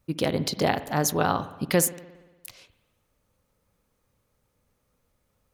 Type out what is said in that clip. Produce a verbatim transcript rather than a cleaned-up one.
you get into debt as well, because